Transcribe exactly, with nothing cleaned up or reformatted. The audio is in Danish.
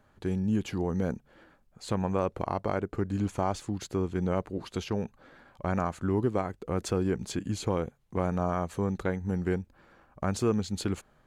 Det er en niogtyve-årig mand, som har været på arbejde på et lille fastfoodsted ved Nørrebro station, og han har haft lukkevagt og er taget hjem til Ishøj, hvor han har fået en drink med en ven. Og han sidder med sin telefon